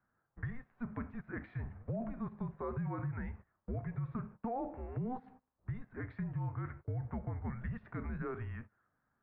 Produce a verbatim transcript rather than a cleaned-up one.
बीस से पच्चीस एक्सचेंज, वो भी दोस्तों सादे वाली नहीं, वो भी दोस्तों टॉप मोस्ट बीस एक्सचेंज जो अगर कोड टोकन को लिस्ट करने जा रही है